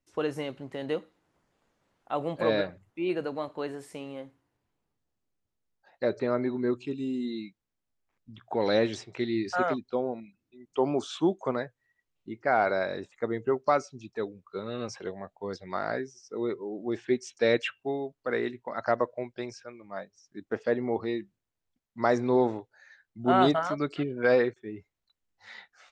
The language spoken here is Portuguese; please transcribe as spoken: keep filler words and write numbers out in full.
por exemplo, entendeu? Algum problema É. de fígado, alguma coisa assim, é. É, tem um amigo meu que ele de colégio, assim, que ele sei que Ah, ele toma ele toma o suco, né, e cara, ele fica bem preocupado, assim, de ter algum câncer, alguma coisa, mas o o efeito estético pra ele co acaba compensando mais. Ele prefere morrer mais novo, bonito, aham. do que velho e feio.